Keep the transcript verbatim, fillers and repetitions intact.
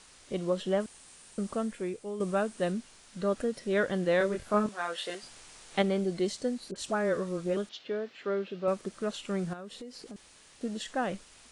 It was left in country all about them, dotted here and there with farmhouses, and in the distance the spire of a village church rose above the clustering houses and to the sky.